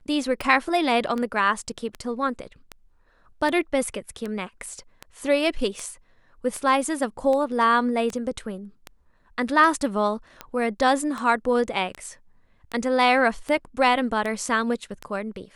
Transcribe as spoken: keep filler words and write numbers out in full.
These were carefully laid on the grass to keep till wanted. Buttered biscuits came next, three apiece, with slices of cold lamb laid in between. And last of all were a dozen hard-boiled eggs, and a layer of thick bread and butter sandwiched with corned beef.